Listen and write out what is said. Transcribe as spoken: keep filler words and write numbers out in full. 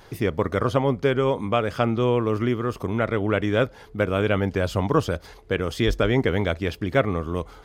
Porque Rosa Montero va dejando los libros con una regularidad verdaderamente asombrosa, pero sí está bien que venga aquí a explicárnoslo.